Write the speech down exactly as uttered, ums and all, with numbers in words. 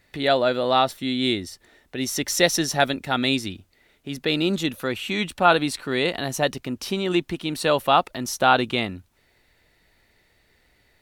P L over the last few years, but his successes haven't come easy. He's been injured for a huge part of his career and has had to continually pick himself up and start again.